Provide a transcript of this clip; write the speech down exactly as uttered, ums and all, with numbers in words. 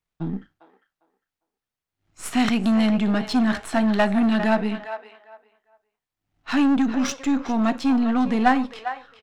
Zer eginen du matin hartzain laguna gabe? Hain du gustuko matin lo delaik,